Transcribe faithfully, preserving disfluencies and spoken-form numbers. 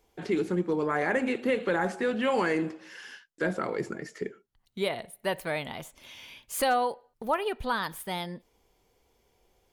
Some people were like, I didn't get picked, but I still joined. That's always nice too. Yes, that's very nice. So what are your plans then?